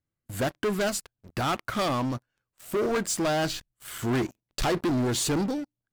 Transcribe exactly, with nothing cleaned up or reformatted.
vectorvest.com forward slash free. Type in your symbol,